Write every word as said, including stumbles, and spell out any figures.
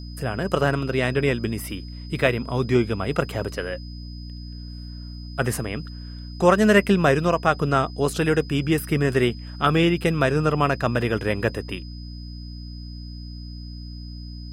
ിലാണ് പ്രധാനമന്ത്രി Anthony Albanese ഇക്കാര്യം ഔദ്യോഗികമായി പ്രഖ്യാപിച്ചത്. അതേസമയം കുറഞ്ഞ നിരക്കിൽ മരുന്നുറപ്പാക്കുന്ന ഓസ്ട്രേലിയയുടെ പി ബി എസ് സ്കീമിനെതിരെ അമേരിക്കൻ മരുന്ന് നിർമ്മാണ കമ്പനികൾ രംഗത്തെത്തി.